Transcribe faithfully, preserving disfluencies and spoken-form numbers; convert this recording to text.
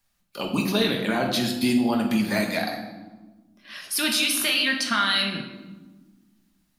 a week later, and I just didn't want to be that guy. So would you say your time